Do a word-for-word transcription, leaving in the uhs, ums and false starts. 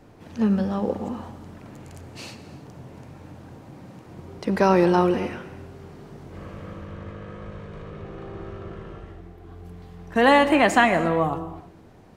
你咪嬲我？點解我要嬲你啊？佢咧聽日生日嘞喎！